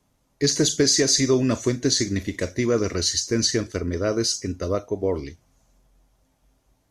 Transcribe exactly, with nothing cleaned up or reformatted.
Esta especie ha sido una fuente significativa de resistencia a enfermedades en Tobacco Burley.